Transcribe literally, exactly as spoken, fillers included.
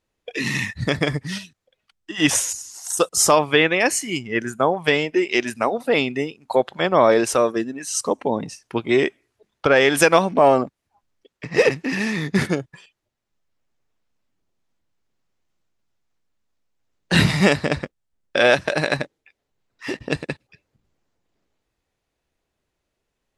E só, só vendem assim. Eles não vendem, eles não vendem em copo menor, eles só vendem nesses copões. Porque pra eles é normal, né? É.